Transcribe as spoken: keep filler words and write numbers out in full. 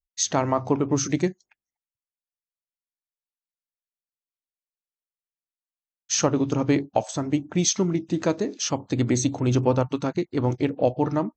Star mark করবে প্রশ্নটিকে। সঠিক উত্তর হবে অপশন বি, কৃষ্ণ মৃত্তিকাতে সব থেকে বেশি খনিজ পদার্থ থাকে এবং এর অপর নাম